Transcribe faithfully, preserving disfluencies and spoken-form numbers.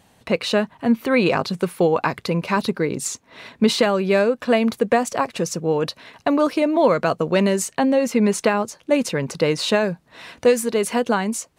picture and three out of the four acting categories. Michelle Yeoh claimed the Best Actress award, and we'll hear more about the winners and those who missed out later in today's show. Those are today's headlines.